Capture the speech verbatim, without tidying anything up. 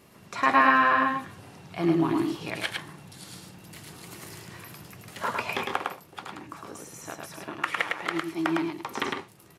Ta-da! And one here. Okay, I'm gonna close this up so I don't drop anything in it.